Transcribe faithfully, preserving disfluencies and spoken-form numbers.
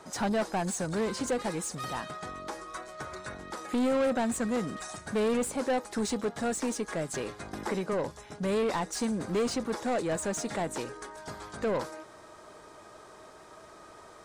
저녁 방송을 시작하겠습니다. 브이오에이 방송은 매일 새벽 두 시부터 세 시까지, 그리고 매일 아침 네 시부터 여섯 시까지, 또